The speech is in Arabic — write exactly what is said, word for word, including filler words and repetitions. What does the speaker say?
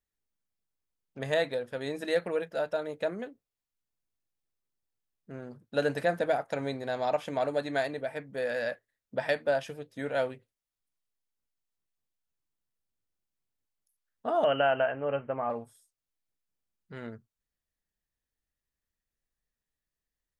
مهاجر فبينزل ياكل ويطلع تاني يكمل. مم. لا ده انت كده متابع اكتر مني، انا ما اعرفش المعلومه دي مع اني بحب بحب اشوف الطيور قوي. اه لا لا، النورس ده معروف. امم.